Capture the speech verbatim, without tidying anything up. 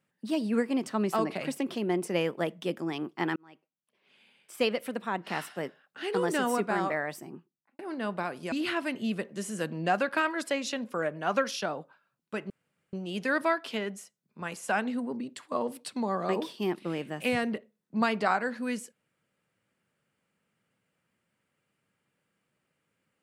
Yeah, you were going to tell me something. Okay. Kristen came in today like giggling, and I'm like, save it for the podcast, but I don't unless know it's super about, embarrassing. I don't know about you. We haven't even, this is another conversation for another show, but neither of our kids, my son who will be twelve tomorrow. I can't believe this. And my daughter who is